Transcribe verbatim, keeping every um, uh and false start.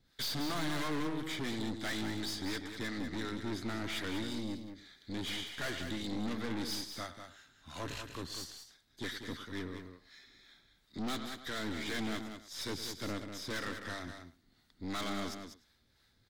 S mnohem loučení tajným svědkem byl vyznášelý, než každý novelista hořkost těchto chvil. Matka, žena, sestra, dcerka, malá